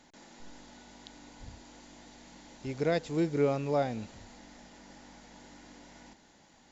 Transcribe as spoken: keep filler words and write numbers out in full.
играть в игры онлайн